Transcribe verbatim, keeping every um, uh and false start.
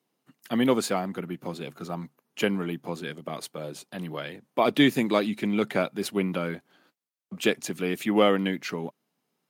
I mean, obviously, I am going to be positive because I'm generally positive about Spurs anyway. But I do think like you can look at this window objectively. If you were a neutral,